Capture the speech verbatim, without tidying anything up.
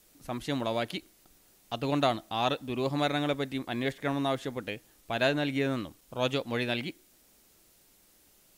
സംശയമുളവാക്കി. അതുകൊണ്ടാണ് ആറ് ദുരൂഹമരണങ്ങളെപ്പറ്റിയും അന്വേഷിക്കണമെന്നാവശ്യപ്പെട്ട് പരാതി നൽകിയതെന്നും റോജോ മൊഴി നൽകി.